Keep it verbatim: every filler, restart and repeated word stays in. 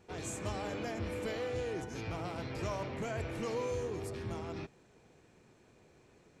My smiling face, my proper clothes.